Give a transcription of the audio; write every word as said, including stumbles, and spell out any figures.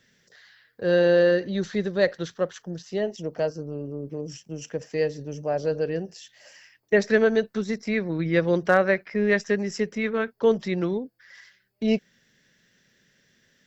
Uh, e o feedback dos próprios comerciantes, no caso do, do, dos, dos cafés e dos bares aderentes, é extremamente positivo, e a vontade é que esta iniciativa continue e